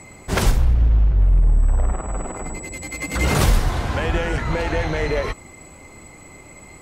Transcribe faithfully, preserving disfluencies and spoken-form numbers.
Mayday, mayday, mayday.